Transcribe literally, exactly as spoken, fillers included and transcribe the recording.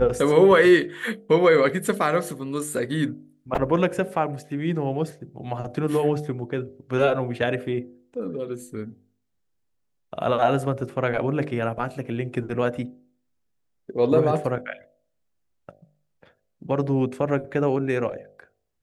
طب بس. هو ايه؟ هو يبقى اكيد سف على نفسه في النص اكيد. ما انا بقول لك سف على المسلمين، هو مسلم، هم حاطينه اللي هو مسلم وكده بدأنا ومش عارف ايه. يا نهار اسود. انا أنا لازم تتفرج، بقول لك ايه، انا هبعت لك اللينك دلوقتي، والله روح بعت. اتفرج عليه برضه، اتفرج كده وقول لي ايه رأيك.